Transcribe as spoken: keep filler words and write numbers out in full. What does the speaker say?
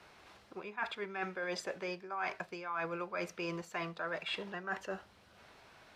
What you have to remember is that the light of the eye will always be in the same direction, no matter